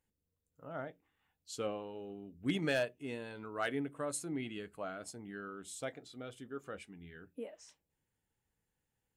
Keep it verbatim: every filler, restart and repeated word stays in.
All right. So we met in Writing Across the Media class in your second semester of your freshman year. Yes.